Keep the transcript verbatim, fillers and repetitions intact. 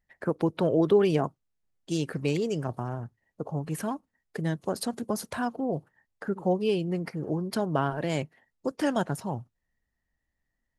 그 보통 오도리역이 그 메인인가 봐. 그래서 거기서 그냥 버스, 셔틀버스 타고 그 거기에 있는 그 온천 마을에 호텔마다 서.